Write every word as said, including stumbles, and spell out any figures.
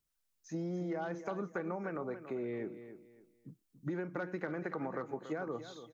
Sí, ha estado el fenómeno de que viven prácticamente como refugiados.